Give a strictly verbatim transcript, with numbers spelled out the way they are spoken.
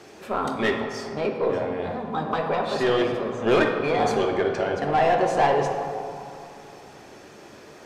From Naples. Naples. Yeah, yeah. Oh, my, my grandpa's from Naples. Really? Yeah. That's where the good Italians. And my other side is